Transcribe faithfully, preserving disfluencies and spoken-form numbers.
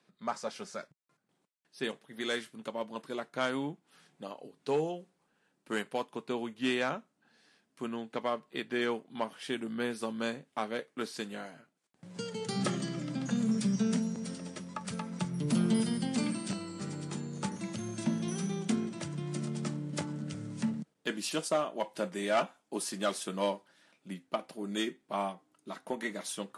Massachusetts. C'est un privilège pour nous capable rentrer la caillou dans auto, peu importe côté où il y a, pour nous capable aider à marcher de main en main avec le Seigneur. Et bien sûr ça, Waptadea, au signal sonore, les patronné par la congrégation